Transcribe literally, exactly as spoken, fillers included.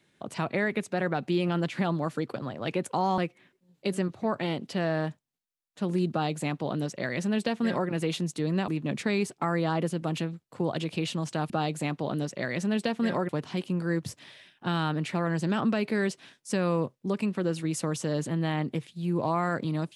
That's how Eric gets better about being on the trail more frequently. Like it's all like, it's important to, to lead by example in those areas. And there's definitely yeah. organizations doing that. Leave No Trace. R E I does a bunch of cool educational stuff by example in those areas. And there's definitely yeah. org with hiking groups um, and trail runners and mountain bikers. So looking for those resources. And then if you are, you know, if